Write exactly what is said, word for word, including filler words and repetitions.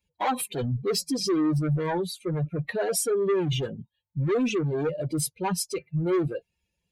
Often, this disease evolves from a precursor lesion, usually a dysplastic nevus.